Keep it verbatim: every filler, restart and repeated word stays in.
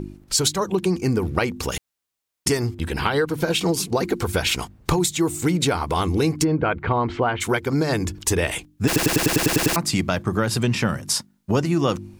So start looking in the right place. LinkedIn, you can hire professionals like a professional. Post your free job on linkedin.com slash recommend today. This is brought to you by Progressive Insurance. Whether you love